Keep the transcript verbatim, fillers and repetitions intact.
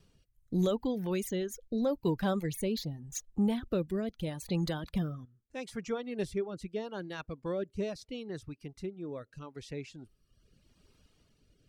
Local voices, local conversations. Napa Broadcasting dot com. Thanks for joining us here once again on Napa Broadcasting as we continue our conversations.